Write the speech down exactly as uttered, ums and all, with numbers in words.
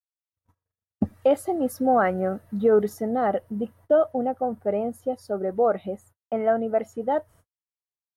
Ese mismo año Yourcenar dictó una conferencia sobre Borges en la universidad.